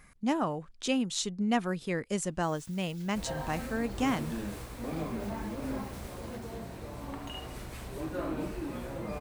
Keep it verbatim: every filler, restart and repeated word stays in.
No, James should never hear Isabella's name mentioned by her again.